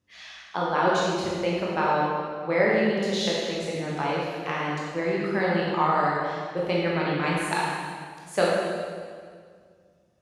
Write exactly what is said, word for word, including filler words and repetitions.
allowed you to think about where you need to shift things in your life and where you currently are within your money mindset. So